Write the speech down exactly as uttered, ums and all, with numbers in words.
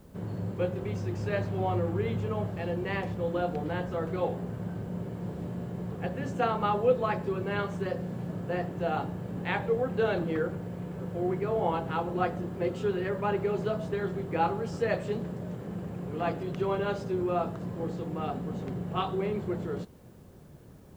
but to be successful on a regional and a national level, and that's our goal. At this time, I would like to announce that, that uh, after we're done here, before we go on, I would like to make sure that everybody goes upstairs. We've got a reception. We'd like you to join us to, uh, for, some, uh, for some hot wings, which are